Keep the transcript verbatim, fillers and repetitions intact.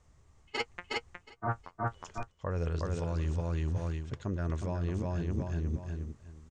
Part of that is Part the volume, volume, volume. If I come down to volume, volume, and, and, and